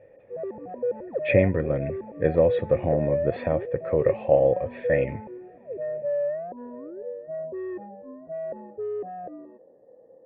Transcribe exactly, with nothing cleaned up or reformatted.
Chamberlain is also the home of the South Dakota Hall of Fame.